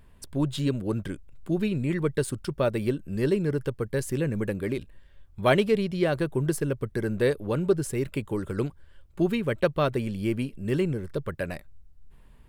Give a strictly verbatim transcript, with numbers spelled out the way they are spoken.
பூஜ்யம் ஒன்று புவி நீள்வட்ட சுற்றுப்பாதையில் நிலைநிறுத்தப்பட்ட சில நிமிடங்களில், வணிக ரீதியாக கொண்டு செல்லப்பட்டிருந்த ஒன்பது செயற்கைக்கோள்களும் புவி வட்டப்பாதையில் ஏவி நிலைநிறுத்தப்பட்டன.